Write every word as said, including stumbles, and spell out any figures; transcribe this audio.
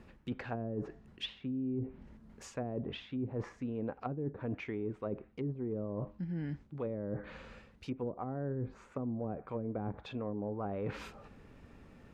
because she said she has seen other countries like Israel mm-hmm. where people are somewhat going back to normal life,